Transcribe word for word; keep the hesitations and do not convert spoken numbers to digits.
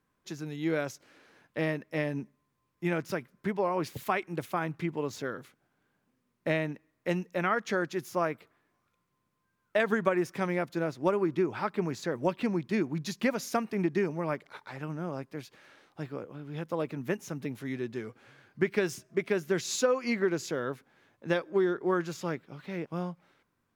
churches in the U S, and, and you know, it's like people are always fighting to find people to serve. And in, in our church, it's like everybody's coming up to us. What do we do? How can we serve? What can we do? We just give us something to do. And we're like, I don't know. Like there's, like we have to like invent something for you to do. Because, because they're so eager to serve that we're, we're just like, okay, well,